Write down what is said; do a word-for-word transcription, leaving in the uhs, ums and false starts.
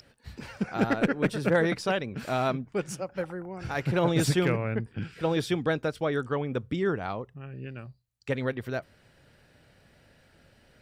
uh, which is very exciting. Um, What's up, everyone? I can only How's assume. Can only assume, Brent. That's why you're growing the beard out. Uh, you know, getting ready for that